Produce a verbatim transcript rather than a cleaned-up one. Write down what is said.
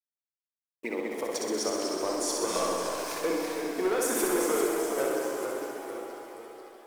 You know, fucked in your son's once. And, you know, that's the thing is that